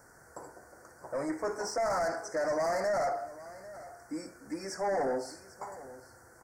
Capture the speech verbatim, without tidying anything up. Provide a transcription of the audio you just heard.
And when you put this on, it's got to line up. The, these holes